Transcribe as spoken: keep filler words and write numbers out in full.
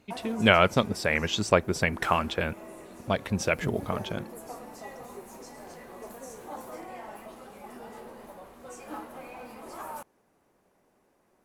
No, it's not the same. It's just like the same content, like conceptual content.